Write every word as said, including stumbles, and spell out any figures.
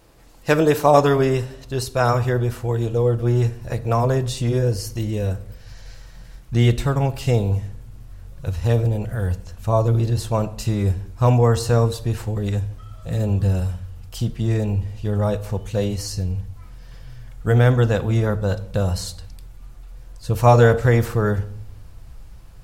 Heavenly Father, we just bow here before you, Lord. We acknowledge you as the uh, the eternal King of heaven and earth. Father, we just want to humble ourselves before you and uh, keep you in your rightful place and remember that we are but dust. So, Father, I pray for